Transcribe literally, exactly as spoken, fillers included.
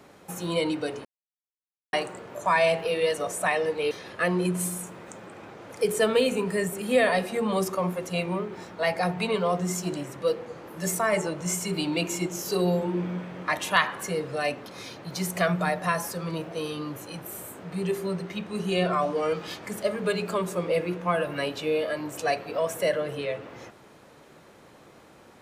seeing anybody. Like quiet areas or silent areas, and it's it's amazing because here I feel most comfortable. Like I've been in other cities, but the size of this city makes it so attractive. Like you just can't bypass so many things. It's beautiful. The people here are warm because everybody comes from every part of Nigeria, and it's like we all settle here.